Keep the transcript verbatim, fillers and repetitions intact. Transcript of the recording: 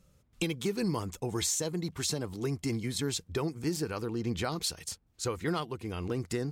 In a given month, over seventy percent of LinkedIn users don't visit other leading job sites. So if you're not looking on LinkedIn,